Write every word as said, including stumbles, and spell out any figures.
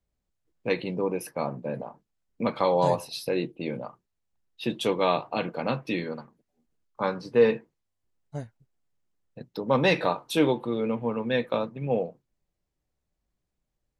最近どうですかみたいな、まあ、顔合はい。わせしたりっていうような出張があるかなっていうような感じで、はい。えっと、まあ、メーカー、中国の方のメーカーにも、